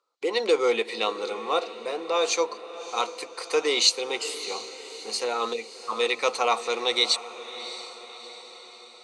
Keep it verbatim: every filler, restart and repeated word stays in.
Benim de böyle planlarım var. Ben daha çok artık kıta değiştirmek istiyorum. Mesela Amerika, Amerika taraflarına geç